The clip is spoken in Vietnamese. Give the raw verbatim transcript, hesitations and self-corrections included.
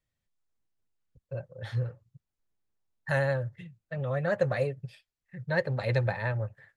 À, đang nội nói tầm bậy, nói tầm bậy tầm bạ mà.